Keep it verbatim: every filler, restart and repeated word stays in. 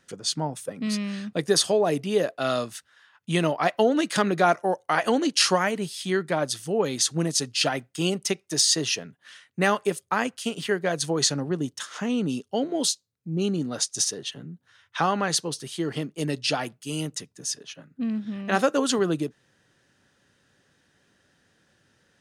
for the small things. Mm. Like this whole idea of, you know, I only come to God, or I only try to hear God's voice when it's a gigantic decision. Now, if I can't hear God's voice on a really tiny, almost meaningless decision, how am I supposed to hear him in a gigantic decision? Mm-hmm. And I thought that was a really good